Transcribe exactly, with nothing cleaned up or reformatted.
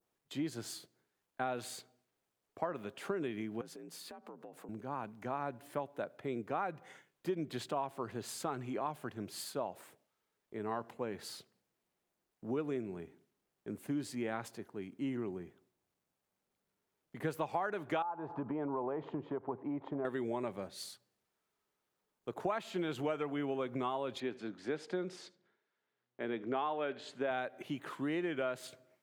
Jesus, as part of the Trinity, was inseparable from God. God felt that pain. God didn't just offer his son, he offered himself in our place, willingly, enthusiastically, eagerly. Because the heart of God is to be in relationship with each and every one of us. The question is whether we will acknowledge his existence and acknowledge that he created us